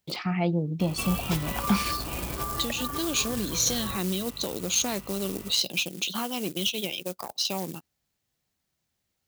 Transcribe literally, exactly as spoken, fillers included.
他还有一点辛苦你了。就是那个时候李现还没有走一个帅哥的路线，甚至他在里面是演一个搞笑男。